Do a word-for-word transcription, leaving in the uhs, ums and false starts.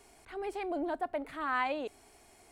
ถ้าไม่ใช่มึงแล้วจะเป็นใคร